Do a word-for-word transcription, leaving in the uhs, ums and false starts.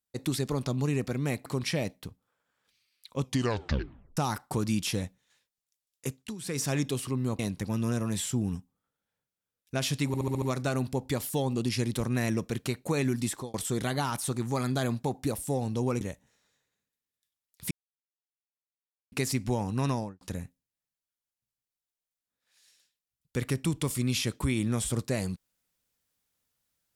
e tu sei pronto a morire per me, concetto. Ho tirato tacco, dice, e tu sei salito sul mio niente quando non ero nessuno. Lasciati guardare un po' più a fondo, dice il ritornello, perché è quello il discorso, il ragazzo che vuole andare un po' più a fondo, vuole dire che si può, non oltre. Perché tutto finisce qui, il nostro tempo.